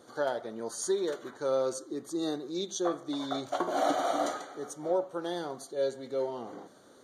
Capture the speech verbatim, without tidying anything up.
crack, and you'll see it because it's in each of the, it's more pronounced as we go on.